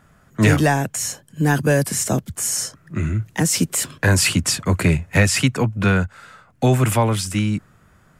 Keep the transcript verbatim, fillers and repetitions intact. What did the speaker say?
die ja. laat naar buiten stapt mm-hmm. en schiet. En schiet, oké. Okay. Hij schiet op de overvallers die